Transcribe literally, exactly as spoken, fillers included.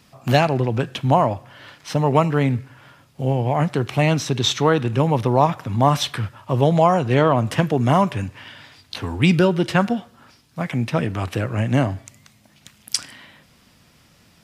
that a little bit tomorrow. Some are wondering, oh, aren't there plans to destroy the Dome of the Rock, the Mosque of Omar there on Temple Mount, and to rebuild the temple? I'm not going to tell you about that right now.